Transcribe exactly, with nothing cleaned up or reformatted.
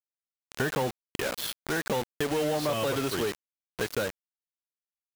Very cold. Yes. Very cold. It will warm up later this week, they say.